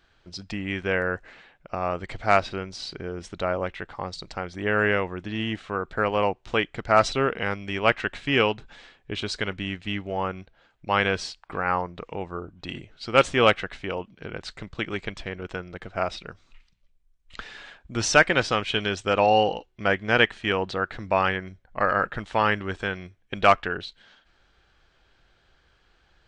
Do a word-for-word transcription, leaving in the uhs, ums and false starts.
D there. Uh, the capacitance is the dielectric constant times the area over the D for a parallel plate capacitor, and the electric field is just going to be V one minus ground over D. So that's the electric field, and it's completely contained within the capacitor. The second assumption is that all magnetic fields are combined are, are confined within inductors.